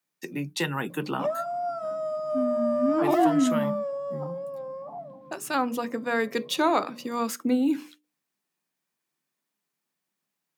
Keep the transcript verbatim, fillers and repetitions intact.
generate good luck mm. with feng shui. Mm. That sounds like a very good chart, if you ask me.